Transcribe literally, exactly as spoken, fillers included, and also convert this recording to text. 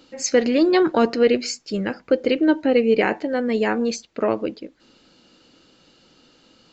Перед сверлінням отворів в стінах потрібно перевіряти на наявність проводів.